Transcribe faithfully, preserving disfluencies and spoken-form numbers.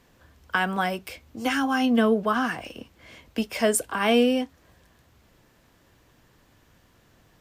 I'm like, now I know why. Because I